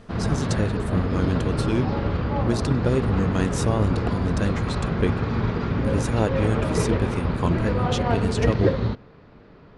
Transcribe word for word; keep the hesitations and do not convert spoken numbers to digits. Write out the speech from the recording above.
Hesitated for a moment or two. Wisdom bade him remain silent upon the dangerous topic, but his heart yearned for sympathy and companionship in his trouble.